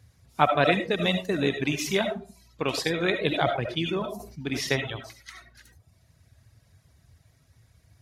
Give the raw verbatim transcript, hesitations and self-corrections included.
Aparentemente de Bricia procede el apellido Briceño.